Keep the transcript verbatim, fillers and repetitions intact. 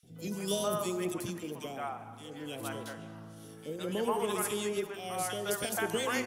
You love being with the people of God. In your life. And in a moment, we're going to continue with our service. Pastor Brady.